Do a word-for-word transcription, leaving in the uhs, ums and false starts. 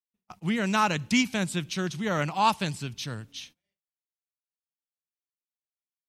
we are not a defensive church. We are an offensive church.